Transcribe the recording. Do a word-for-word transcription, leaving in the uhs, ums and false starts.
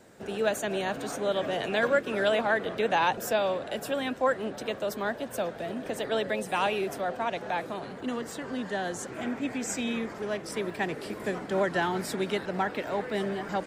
The U S M E F just a little bit, and they're working really hard to do that. So it's really important to get those markets open because it really brings value to our product back home. You know, it certainly does. And P P C, we like to say we kind of kick the door down so we get the market open, help